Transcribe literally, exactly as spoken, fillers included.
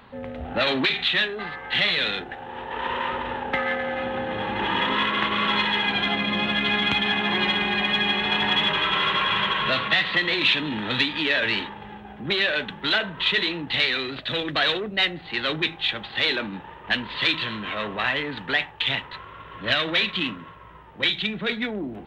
The Witch's Tale. The fascination of the eerie, weird, blood-chilling tales told by old Nancy, the witch of Salem, and Satan, her wise black cat. They're waiting, waiting for you.